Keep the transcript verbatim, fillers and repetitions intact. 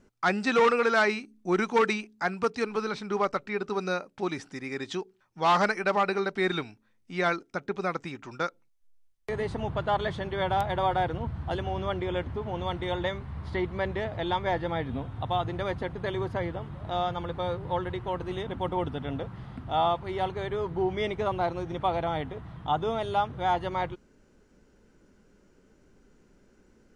അഞ്ച് ലോണുകളിലായി ഒരു കോടി അൻപത്തി ഒൻപത് ലക്ഷം രൂപ തട്ടിയെടുത്തുവെന്ന് പോലീസ് സ്ഥിരീകരിച്ചു. വാഹന ഇടപാടുകളുടെ പേരിലും ഇയാൾ തട്ടിപ്പ് നടത്തിയിട്ടുണ്ട്. ഏകദേശം മുപ്പത്താറ് ലക്ഷം രൂപയുടെ ഇടപാടായിരുന്നു. അതിൽ മൂന്ന് വണ്ടികൾ എടുത്തു. മൂന്ന് വണ്ടികളുടെയും സ്റ്റേറ്റ്മെന്റ് എല്ലാം വ്യാജമായിരുന്നു. അപ്പോൾ അതിന്റെ വെച്ചിട്ട് തെളിവ് സഹിതം നമ്മളിപ്പോൾ ഓൾറെഡി കോടതിയിൽ റിപ്പോർട്ട് കൊടുത്തിട്ടുണ്ട്. അപ്പോൾ ഇയാൾക്ക് ഒരു ഭൂമി എനിക്ക് തന്നായിരുന്നു ഇതിന് പകരമായിട്ട്. അതും എല്ലാം വ്യാജമായിട്ട്